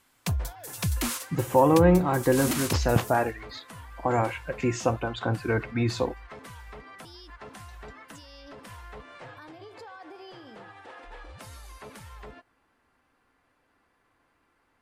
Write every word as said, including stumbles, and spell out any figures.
The following are deliberate self-parodies, or are at least sometimes considered to be so.